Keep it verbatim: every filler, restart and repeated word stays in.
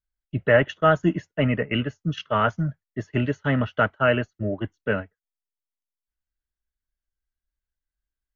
Die Bergstraße ist eine der ältesten Straßen des Hildesheimer Stadtteiles Moritzberg.